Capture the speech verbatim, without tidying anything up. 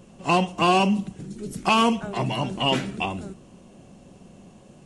Um, um, um, um, um, um, um.